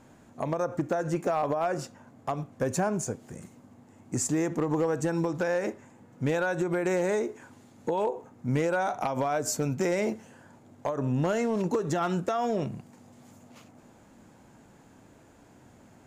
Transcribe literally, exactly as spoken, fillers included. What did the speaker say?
हमारा पिताजी का आवाज़ हम पहचान सकते हैं। इसलिए प्रभु का वचन बोलता है, मेरा जो बेटे है वो मेरा आवाज़ सुनते हैं और मैं उनको जानता हूँ।